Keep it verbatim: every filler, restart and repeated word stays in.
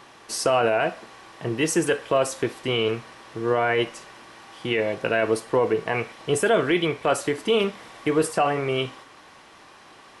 Saw that, and this is the plus fifteen right here that I was probing, and instead of reading plus fifteen, it was telling me